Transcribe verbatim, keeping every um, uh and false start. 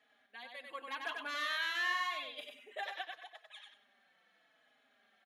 ได้เป็นคนรับดอกไม้